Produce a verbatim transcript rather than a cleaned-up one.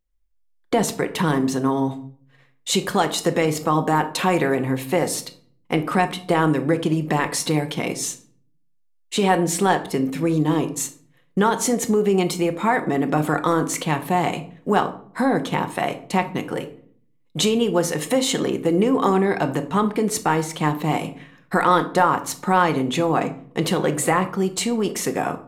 Desperate times and all. She clutched the baseball bat tighter in her fist and crept down the rickety back staircase. She hadn't slept in three nights, not since moving into the apartment above her aunt's cafe. Well, her cafe, technically. Jeannie was officially the new owner of the Pumpkin Spice Cafe, her Aunt Dot's pride and joy, until exactly two weeks ago.